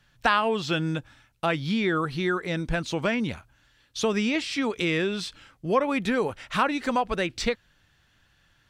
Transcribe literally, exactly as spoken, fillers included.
thousand a year here in Pennsylvania. So the issue is, what do we do? How do you come up with a tick?